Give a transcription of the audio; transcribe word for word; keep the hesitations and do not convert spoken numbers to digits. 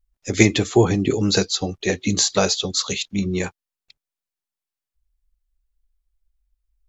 erwähnte vorhin die Umsetzung der Dienstleistungsrichtlinie.